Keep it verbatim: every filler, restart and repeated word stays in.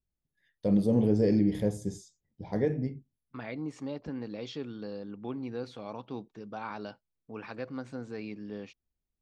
بتاع النظام الغذائي اللي بيخسس الحاجات دي. مع اني سمعت ان العيش ال- البني ده سعراته بتبقى اعلى، والحاجات مثلا زي